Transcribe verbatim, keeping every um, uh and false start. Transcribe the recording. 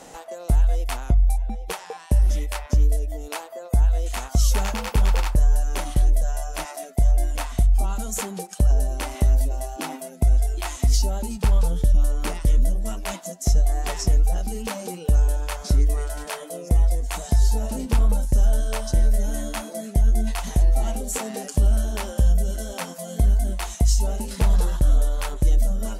like a lollipop. She, she lick me like a lollipop. Shut up, thug, thug, thug. Bottles in the club. Shorty wanna hug, you know I like to touch. And lovely lady love. She whines out of touch. Shorty wanna thug, thug. Bottles in the club. Shorty wanna hug, you know I